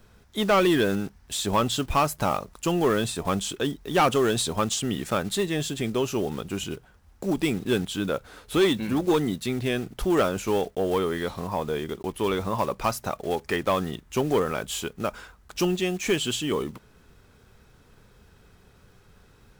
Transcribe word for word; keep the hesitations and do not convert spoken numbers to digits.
意大利人喜欢吃 pasta， 中国人喜欢吃，呃，亚洲人喜欢吃米饭，这件事情都是我们就是固定认知的。所以如果你今天突然说，哦，我有一个很好的一个，我做了一个很好的 pasta， 我给到你中国人来吃，那中间确实是有一部